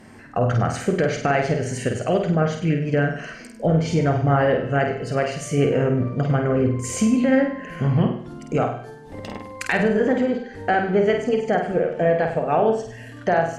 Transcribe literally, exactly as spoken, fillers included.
Automas Futterspeicher, das ist für das Automas-Spiel wieder. Und hier nochmal, soweit ich das sehe, ähm, nochmal neue Ziele. Mhm. Ja, also es ist natürlich, ähm, wir setzen jetzt dafür, äh, da voraus, dass